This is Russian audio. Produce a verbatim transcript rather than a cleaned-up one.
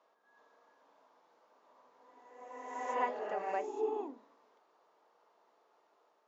сальто в бассейн